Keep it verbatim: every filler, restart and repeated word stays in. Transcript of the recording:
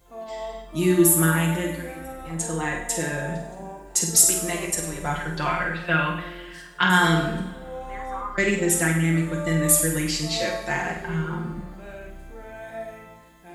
use my good grades and intellect to to speak negatively about her daughter. So um, there's already this dynamic within this relationship that um,